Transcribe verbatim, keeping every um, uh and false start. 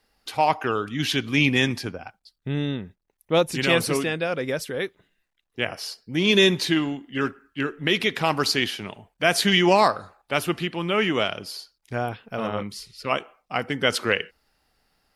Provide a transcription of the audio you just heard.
talker, you should lean into that. Mm. Well, it's a you chance know, so, to stand out, I guess, right? Yes. Lean into your, your, make it conversational. That's who you are. That's what people know you as. Yeah, I love um, it. So I, I think that's great.